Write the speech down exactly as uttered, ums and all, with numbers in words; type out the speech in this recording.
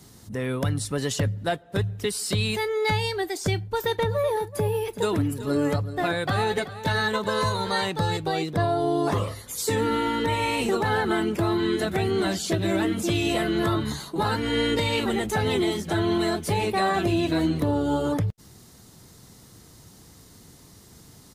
There once was a ship that put to sea. The name of the ship was the Billy O'D. The winds blew up her bow, up down, oh blow, my bully boys blow. Soon may the whaleman come to bring us sugar and tea and rum. One day when the tonguing is done, we'll take our leave and go.